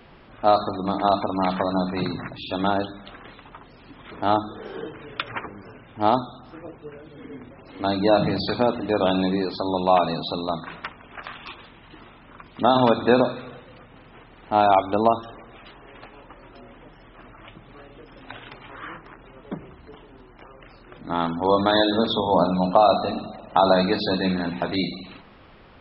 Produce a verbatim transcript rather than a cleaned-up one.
آخر ما آخر ما أخذنا في الشمائل. ها ها ما جاء في صفات درع النبي صلى الله عليه وسلم. ما هو الدرع؟ ها يا عبد الله. نعم، هو ما يلبسه المقاتل على جسد من الحديد.